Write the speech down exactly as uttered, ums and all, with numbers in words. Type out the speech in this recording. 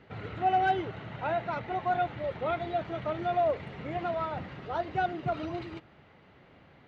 విఫలమై ఆ యొక్క హక్కుల కొరకు పోరాటం చేస్తున్న తరుణంలో మిగిలిన రాజకీయాలు ఇంకా ముందు